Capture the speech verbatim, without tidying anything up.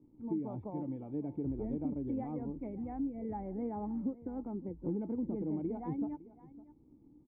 Sí, ah, quiero mi heladera, quiero mi heladera, Reyes Magos. Yo quería mi heladera, vamos, todo concepto. Oye, una pregunta, pero María, esta...